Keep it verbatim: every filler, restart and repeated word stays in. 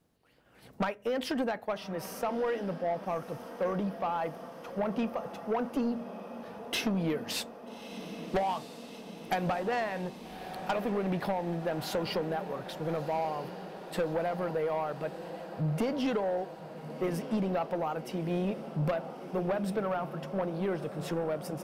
My answer to that question is somewhere in the ballpark of thirty-five, twenty-five, twenty-two years. Long. And by then, I don't think we're going to be calling them social networks. We're going to evolve to whatever they are. But digital is eating up a lot of T V, but the web's been around for twenty years, the consumer web, since